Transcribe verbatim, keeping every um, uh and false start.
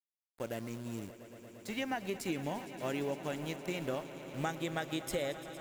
koda ne nyiri. Tije ma gitimo oriwo konyo nyithindo ma ngimagi tek